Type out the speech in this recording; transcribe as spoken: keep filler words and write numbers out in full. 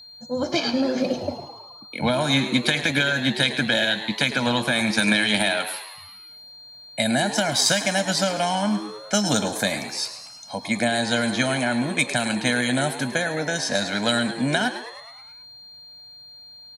It's a bad movie. Well, you, you take the good, you take the bad, you take the little things, and there you have. And that's our second episode on The Little Things. Hope you guys are enjoying our movie commentary enough to bear with us as we learn not